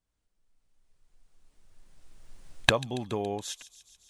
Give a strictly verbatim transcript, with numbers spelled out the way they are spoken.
Dumbledore